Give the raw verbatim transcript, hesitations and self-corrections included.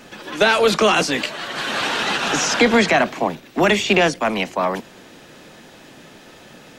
That was classic. Skipper's got a point. What if she does buy me a flower?